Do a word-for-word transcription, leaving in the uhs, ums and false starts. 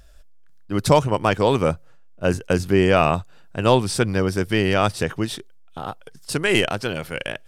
they were talking about Michael Oliver as as V A R, and all of a sudden there was a V A R check, which uh, to me, I don't know if it,